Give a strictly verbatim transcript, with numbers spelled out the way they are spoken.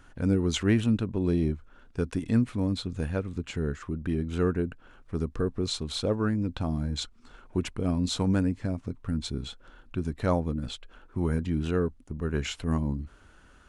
and there was reason to believe that the influence of the head of the church would be exerted for the purpose of severing the ties which bound so many Catholic princes to the Calvinist who had usurped the British throne.